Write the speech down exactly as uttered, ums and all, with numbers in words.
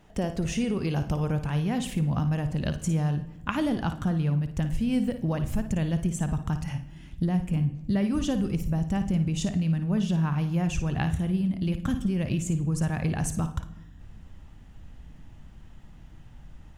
تشير إلى تورط عياش في مؤامرة الاغتيال على الأقل يوم التنفيذ والفترة التي سبقته، لكن لا يوجد إثباتات بشأن من وجه عياش والآخرين لقتل رئيس الوزراء الأسبق.